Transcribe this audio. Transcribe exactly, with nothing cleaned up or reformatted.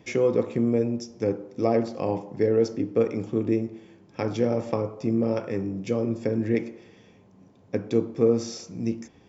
show documents the lives of various people including Hajjah Fatimah and John Frederick Adolphus Nick.